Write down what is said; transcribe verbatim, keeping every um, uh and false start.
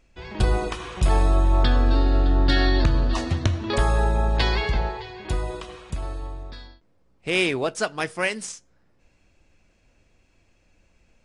Hey, what's up, my friends?